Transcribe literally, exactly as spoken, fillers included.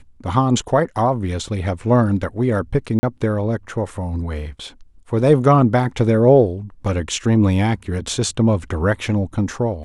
The Hans quite obviously have learned that we are picking up their electrophone waves, for they've gone back to their old, but extremely accurate, system of directional control.